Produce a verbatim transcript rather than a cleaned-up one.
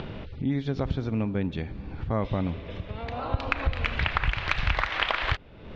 i że zawsze ze mną będzie. Chwała Panu.